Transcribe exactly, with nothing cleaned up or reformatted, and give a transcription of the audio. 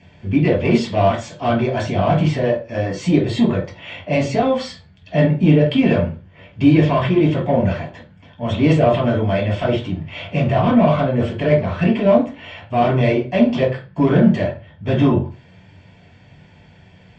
wie die westwaarts aan die Asiatiese uh, see besoek het, en selfs in Illyricum die evangelie verkondig het. Ons lees daarvan in Romeine vyftien, en daarna gaan hulle vertrek na Griekenland, waarmee hy eintlik Korinthe bedoel.